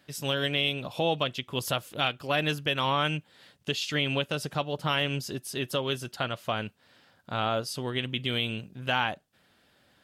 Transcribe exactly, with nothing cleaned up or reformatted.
He's learning a whole bunch of cool stuff. Uh, Glenn has been on the stream with us a couple of times. It's it's always a ton of fun. Uh, so we're going to be doing that.